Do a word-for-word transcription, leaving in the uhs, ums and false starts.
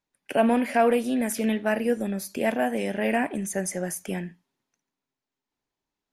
Ramón Jáuregui nació en el barrio donostiarra de Herrera en San Sebastián.